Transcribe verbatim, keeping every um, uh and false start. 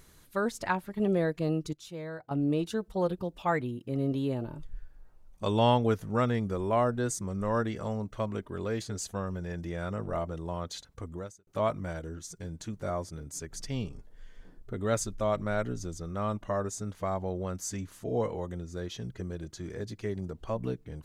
first African American to chair a major political party in Indiana. Along with running the largest minority-owned public relations firm in Indiana, Robin launched Progressive Thought Matters in two thousand sixteen. Progressive Thought Matters is a nonpartisan five oh one c four organization committed to educating the public and